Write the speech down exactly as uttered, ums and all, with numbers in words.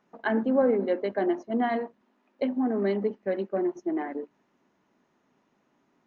Antigua Biblioteca Nacional es Monumento Histórico Nacional.